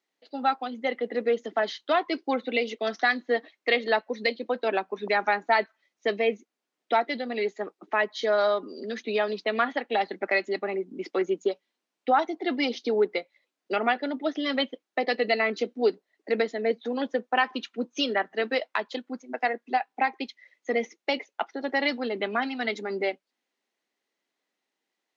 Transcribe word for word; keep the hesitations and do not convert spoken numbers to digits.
cumva consider că trebuie să faci toate cursurile și constant să treci de la cursul de începător la cursul de avansat, să vezi toate domeniile, să faci, nu știu, iau niște masterclass-uri pe care ți le pune la dispoziție. Toate trebuie știute. Normal că nu poți să le înveți pe toate de la început. Trebuie să înveți unul, să practici puțin, dar trebuie acel puțin pe care îl practici să respecti absolut toate regulile de money management, de